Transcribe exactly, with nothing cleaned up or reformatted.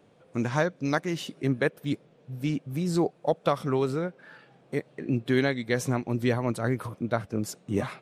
und halbnackig im Bett wie, wie, wie so Obdachlose einen Döner gegessen haben und wir haben uns angeguckt und dachten uns, ja,